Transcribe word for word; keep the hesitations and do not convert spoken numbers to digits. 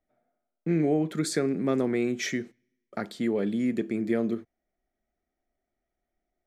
um outro semanalmente, aqui ou ali, dependendo